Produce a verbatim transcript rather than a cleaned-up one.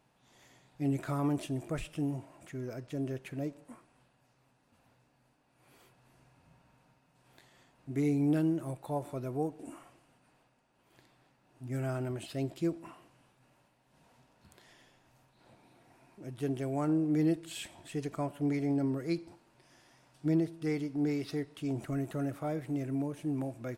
Any comments, any questions to the agenda tonight? Being none, I'll call for the vote. Unanimous, thank you. Agenda one, minutes, City Council meeting number eight. Minutes dated May thirteenth, twenty twenty-five. Need a motion moved by